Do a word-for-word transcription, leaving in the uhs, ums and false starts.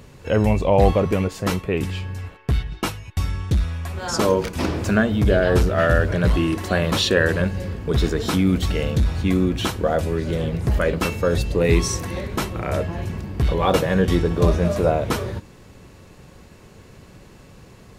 Everyone's all got to be on the same page. So tonight you guys are going to be playing Sheridan, which is a huge game, huge rivalry game, fighting for first place. Uh, a lot of energy that goes into that.